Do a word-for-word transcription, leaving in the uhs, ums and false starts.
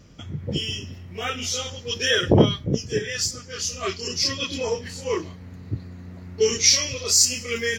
die manusava o poder para interesse personal. Corrupção não toma roupa e forma. Corrupção não é simplesmente